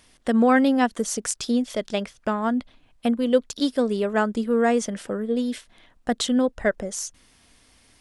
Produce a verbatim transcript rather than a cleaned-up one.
The morning of the sixteenth at length dawned, and we looked eagerly around the horizon for relief, but to no purpose.